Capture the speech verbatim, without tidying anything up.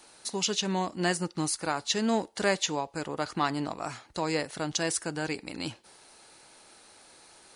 Slušat ćemo neznatno skraćenu treću operu Rahmanjinova, to je Francesca da Rimini.